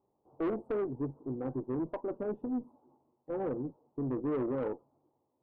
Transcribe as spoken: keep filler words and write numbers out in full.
also exist in magazine publications and in the real world.